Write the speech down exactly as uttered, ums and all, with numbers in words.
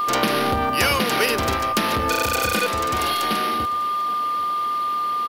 You win.